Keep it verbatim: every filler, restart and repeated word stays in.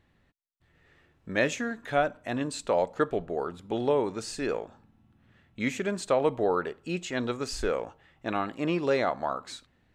Measure, cut, and install cripple boards below the sill. You should install a board at each end of the sill and on any layout marks